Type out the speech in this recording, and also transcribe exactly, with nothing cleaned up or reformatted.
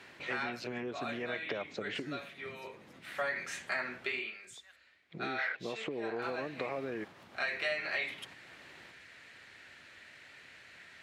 Have direkt yaptırışı. Franks and beans. Nasıl olur o zaman daha da iyi. Again, a